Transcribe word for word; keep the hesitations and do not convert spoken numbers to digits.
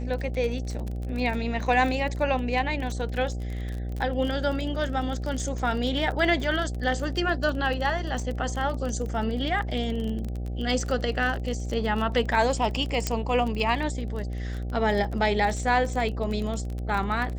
lo que te he dicho. Mira, mi mejor amiga es colombiana y nosotros algunos domingos vamos con su familia. Bueno, yo los, las últimas dos navidades las he pasado con su familia en una discoteca que se llama Pecados aquí, que son colombianos, y pues a baila- bailar salsa, y comimos tama-